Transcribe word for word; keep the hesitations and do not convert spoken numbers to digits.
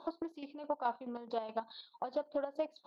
उसमें सीखने को काफ़ी मिल जाएगा। और जब थोड़ा-सा एक्स